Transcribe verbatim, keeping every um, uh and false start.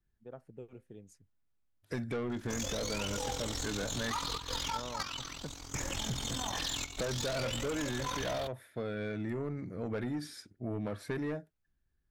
بيلعب في الدوري الفرنسي. الدوري الفرنسي؟ ده انا ناسي خالص. ايه ده؟ ماشي. اه. طيب ده انا في الدوري الفرنسي اعرف آه، ليون وباريس ومارسيليا